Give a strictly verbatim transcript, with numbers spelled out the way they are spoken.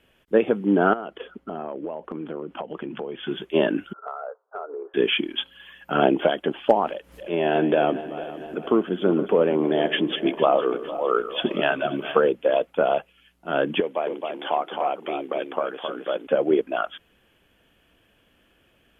they have not uh, welcomed the Republican voices in uh, on these issues. Uh, in fact, have fought it. And um, the proof is in the pudding, and the actions speak louder than words. And I'm afraid that uh, uh, Joe Biden can talk about being bipartisan, but uh, we have not.